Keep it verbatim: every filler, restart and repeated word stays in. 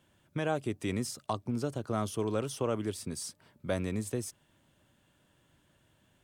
Merak ettiğiniz, aklınıza takılan soruları sorabilirsiniz. Bendeniz de